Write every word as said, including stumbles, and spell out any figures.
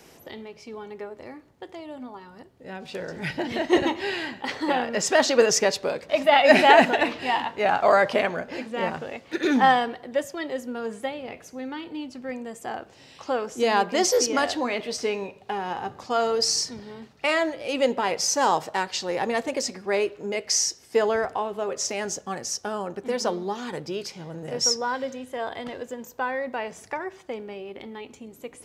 and makes you want to go there, but they don't allow it. Yeah, I'm sure. yeah, um, especially with a sketchbook. Exactly, exactly, yeah. Yeah, or a camera. Exactly. Yeah. um, this one is mosaics. We might need to bring this up close. Yeah, so this is much it. more interesting uh, up close, mm-hmm. and even by itself, actually. I mean, I think it's a great mix filler, although it stands on its own, but there's mm-hmm. a lot of detail in this. There's a lot of detail, and it was inspired by a scarf they made in nineteen sixty.